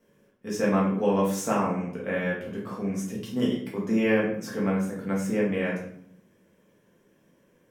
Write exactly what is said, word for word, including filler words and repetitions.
hur säger man, wall of sound eh, produktionsteknik, och det skulle man nästan kunna se med